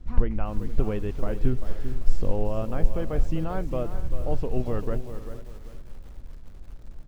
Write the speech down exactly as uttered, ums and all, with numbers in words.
bring down the way they try to. So uh, nice play by C nine, but also over aggressive.